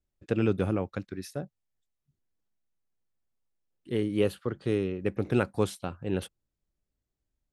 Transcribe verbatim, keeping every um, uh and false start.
meterle los dedos a la boca al turista. Eh, y es porque de pronto en la costa, en la